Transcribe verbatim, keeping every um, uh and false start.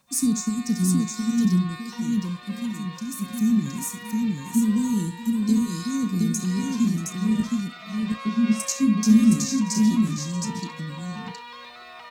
So attracted and so attracted and kind and kind and decent females, females. In a way, in a way, holograms in your head, all the head, all the. It was too damaged, too damaged to keep them around.